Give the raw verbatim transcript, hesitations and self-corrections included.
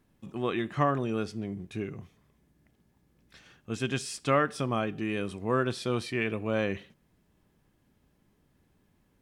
what you're currently listening to was to just start some ideas, word associate away.